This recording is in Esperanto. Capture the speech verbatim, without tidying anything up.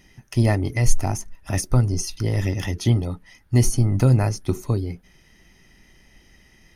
Kia mi estas, respondis fiere Reĝino, ne sin donas dufoje.